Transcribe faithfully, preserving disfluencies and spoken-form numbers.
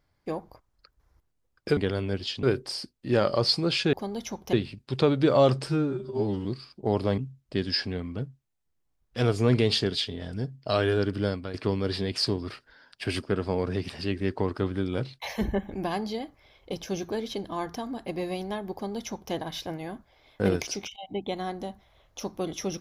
Yok. Evet, gelenler için. Evet. Ya aslında şey, Bu konuda çok te- bu tabii bir artı olur oradan diye düşünüyorum ben. En azından gençler için yani. Aileleri bilen belki onlar için eksi olur. Çocukları falan oraya gidecek diye korkabilirler. Bence e, çocuklar için artı ama ebeveynler bu konuda çok telaşlanıyor. Hani Evet. küçük şehirde genelde çok böyle çocuk